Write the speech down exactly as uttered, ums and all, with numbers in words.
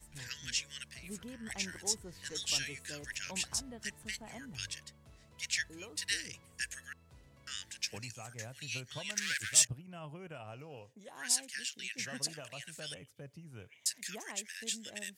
Sie geben ein großes Stück von sich selbst, um andere zu verändern. Los geht's. Und ich sage herzlich willkommen, Sabrina Röder, hallo. Ja, hi, grüß dich. Sabrina, was ist deine Expertise? Ja, ich bin äh,